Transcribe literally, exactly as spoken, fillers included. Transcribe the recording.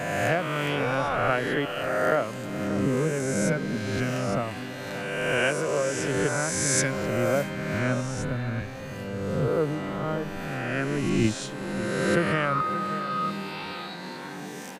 Shook hands.